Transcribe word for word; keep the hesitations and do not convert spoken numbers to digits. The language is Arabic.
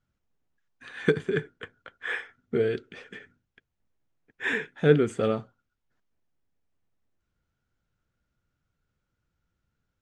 ماشي. حلو الصراحة.